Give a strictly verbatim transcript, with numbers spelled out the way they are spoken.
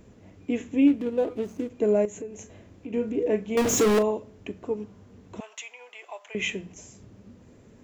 If we do not receive the license, it would be against the law to com- continue the operations.